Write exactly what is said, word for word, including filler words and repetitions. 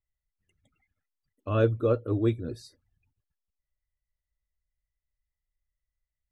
I've got a weakness.